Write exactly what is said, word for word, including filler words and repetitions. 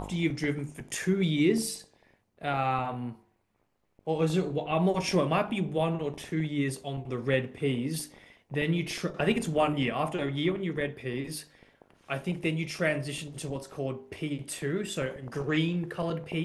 after you've driven for two years, um, or is it? I'm not sure. It might be one or two years on the red Ps. Then you, tr I think it's one year. After a year on your red Ps, I think then you transition to what's called P two, so green colored P.